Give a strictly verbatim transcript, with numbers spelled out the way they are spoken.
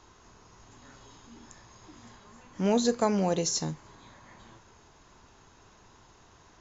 музыка мориса